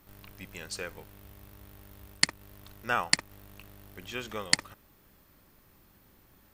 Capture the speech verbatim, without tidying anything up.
V P N server. Now we're just gonna